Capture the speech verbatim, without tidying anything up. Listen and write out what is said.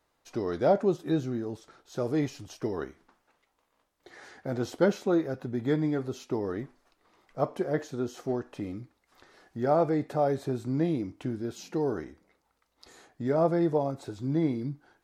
story. That was Israel's salvation story. And especially at the beginning of the story, up to Exodus fourteen, Yahweh ties his name to this story. Yahweh wants his name